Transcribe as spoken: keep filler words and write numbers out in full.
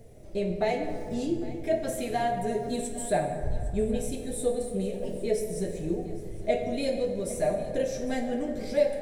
empenho e capacidade de execução. E o município soube assumir esse desafio, acolhendo a doação, transformando-a num projeto